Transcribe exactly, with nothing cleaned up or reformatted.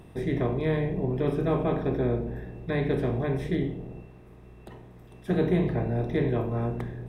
系统，因为我们都知道 B U C 的那一个转换器，这个电感啊、电容啊，